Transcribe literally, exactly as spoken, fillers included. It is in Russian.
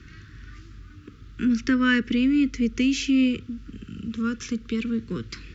мостовая премия две тысячи двадцать первый год.